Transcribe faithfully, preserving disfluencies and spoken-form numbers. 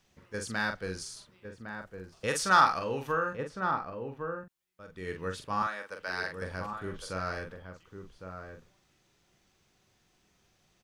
This map is, this map is, it's not over. It's not over. But dude, we're spawning at the back. They have coop side. They have coop side.